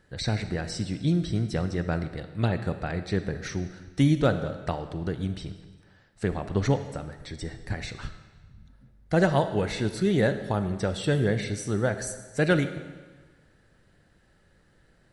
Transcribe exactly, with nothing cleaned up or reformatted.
莎士比亚戏剧音频讲解版里边《麦克白》这本书第一段的导读的音频。废话不多说，咱们直接开始了。大家好，我是崔岩，花名叫轩辕十四 Rex， 在这里